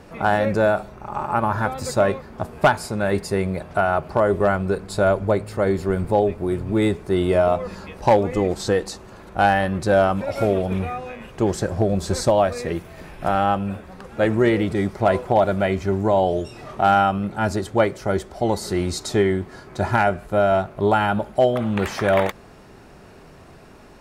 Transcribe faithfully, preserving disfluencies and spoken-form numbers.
and uh, and I have to say a fascinating uh, programme that uh, Waitrose are involved with with the uh, Pole Dorset and um, Horn Dorset Horn Society. Um, they really do play quite a major role, um, as it's Waitrose policies to to have uh, lamb on the shelf.